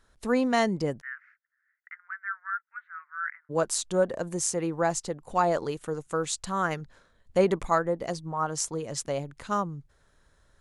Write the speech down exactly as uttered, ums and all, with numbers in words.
Three men did this, and when their work was over and what stood of the city rested quietly for the first time, they departed as modestly as they had come.